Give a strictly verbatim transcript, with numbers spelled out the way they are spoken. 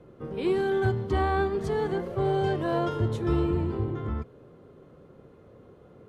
You look down to the foot of the tree.